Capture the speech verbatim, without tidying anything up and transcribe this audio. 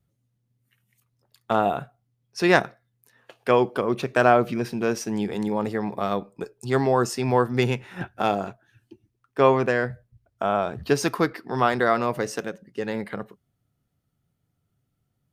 Uh, so yeah, go go check that out if you listen to this and you and you want to hear uh, hear more, see more of me. Uh, go over there. Uh, just a quick reminder. I don't know if I said it at the beginning. Kind of